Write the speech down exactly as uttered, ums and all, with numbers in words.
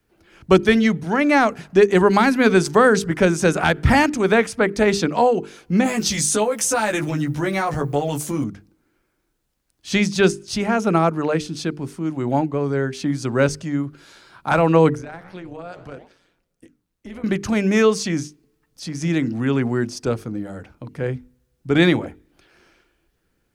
But then you bring out, the, it reminds me of this verse because it says, I pant with expectation. Oh, man, she's so excited when you bring out her bowl of food. She's just, she has an odd relationship with food. We won't go there. She's a rescue. I don't know exactly what, but even between meals, she's she's eating really weird stuff in the yard, okay? But anyway,